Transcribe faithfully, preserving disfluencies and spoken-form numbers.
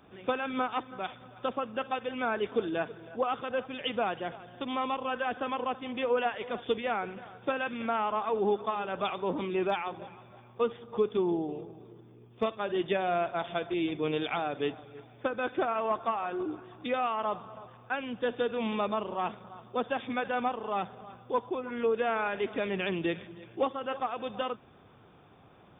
فلما أصبح تصدق بالمال كله وأخذ في العبادة، ثم مر ذات مرة بأولئك الصبيان فلما رأوه قال بعضهم لبعض اسكتوا فقد جاء حبيب العابد، فبكى وقال يا رب أنت تذم مرة وتحمد مرة وكل ذلك من عندك. وصدق أبو الدرداء